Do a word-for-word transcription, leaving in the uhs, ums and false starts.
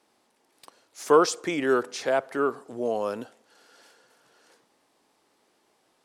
First Peter chapter one.